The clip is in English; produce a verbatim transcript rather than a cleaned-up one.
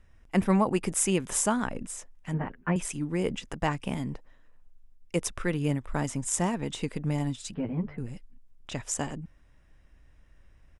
And from what we could see of the sides, and that icy ridge at the back end, it's a pretty enterprising savage who could manage to get into it, Jeff said.